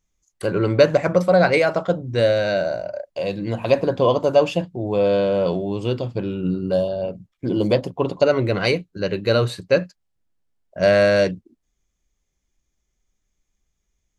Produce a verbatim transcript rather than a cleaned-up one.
الأولمبياد بحب أتفرج على إيه أعتقد آه، من الحاجات اللي بتبقى واخدة دوشة و- وزيطة في ال- في الأولمبياد كرة القدم الجماعية للرجالة والستات. آه،